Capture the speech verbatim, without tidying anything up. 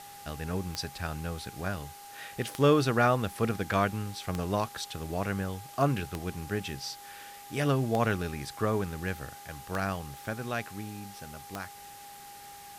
Eldin Odinset Town knows it well. It flows around the foot of the gardens, from the locks to the watermill, under the wooden bridges. Yellow water lilies grow in the river, and brown, feather-like reeds and the black